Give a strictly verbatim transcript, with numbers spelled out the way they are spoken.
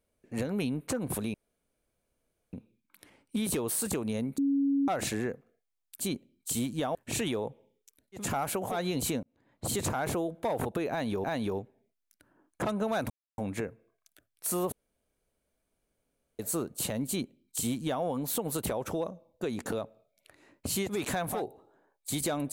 人民政府令一九四九年二十日，即即杨是由查收花应信，系查收报复备案由案由康根万同志资字前记及杨文宋字条戳各一颗，系未刊后即将